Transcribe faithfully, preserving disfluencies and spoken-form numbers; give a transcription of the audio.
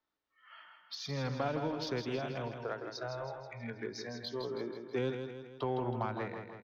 Sin embargo, sería neutralizado en el descenso del Tourmalet.